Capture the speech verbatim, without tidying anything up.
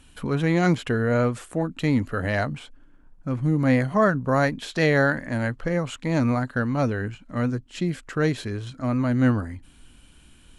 was a youngster of fourteen perhaps, of whom a hard bright stare and a pale skin like her mother's are the chief traces on my memory.